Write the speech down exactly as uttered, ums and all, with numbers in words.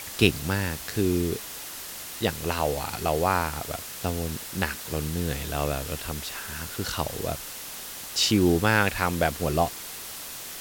เก่งมากคืออย่างเราอะเราว่าแบบเราหนักเราเหนื่อยเราแบบเราทำช้าคือเขาแบบชิลมากทำแบบหัวเราะ